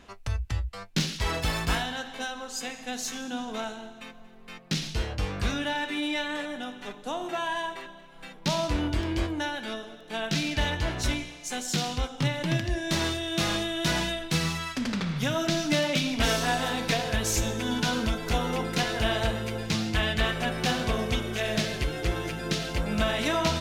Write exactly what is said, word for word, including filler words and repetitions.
あなたもせかすのはグラビアの言葉、女の旅立ち誘ってる。夜が今ガラスの向こうからあなたを見てる。迷っ